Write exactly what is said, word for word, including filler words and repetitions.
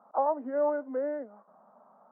I'm here with me.